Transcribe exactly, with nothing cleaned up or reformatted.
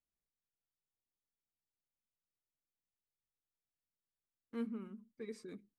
Ujú, sí, sí.